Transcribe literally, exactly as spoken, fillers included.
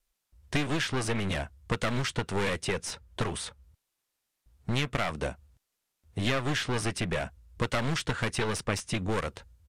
Ты вышла за меня, потому что твой отец – трус. Неправда. Я вышла за тебя, потому что хотела спасти город,